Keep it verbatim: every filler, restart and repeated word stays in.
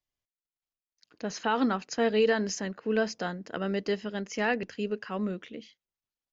Das Fahren auf zwei Rädern ist ein cooler Stunt, aber mit Differentialgetriebe kaum möglich.